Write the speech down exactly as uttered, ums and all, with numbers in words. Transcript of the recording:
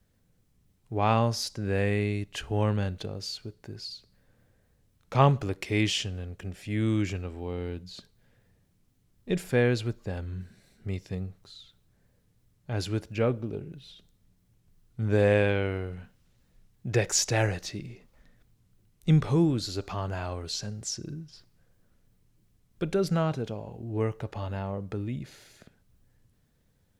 whilst they torment us with this complication and confusion of words, it fares with them, methinks, as with jugglers. Their dexterity imposes upon our senses, but does not at all work upon our belief.